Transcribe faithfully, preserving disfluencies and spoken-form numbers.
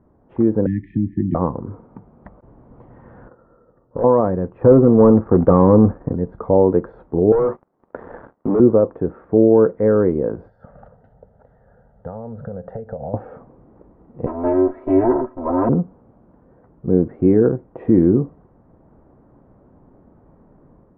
Choose an action for Dom. Alright, I've chosen one for Dom, and it's called Explore. Move up to four areas. Dom's going to take off and move here, one, move here, two,